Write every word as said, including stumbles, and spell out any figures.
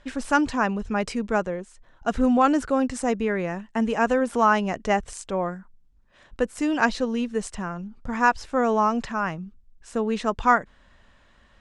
for some time with my two brothers, of whom one is going to Siberia, and the other is lying at death's door. But soon I shall leave this town, perhaps for a long time, so we shall part.